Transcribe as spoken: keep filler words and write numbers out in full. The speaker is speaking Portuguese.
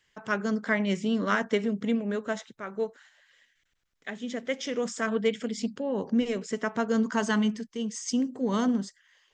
pagando carnezinho lá, teve um primo meu que acho que pagou, a gente até tirou sarro dele, falei assim, pô, meu, você tá pagando o casamento tem cinco anos,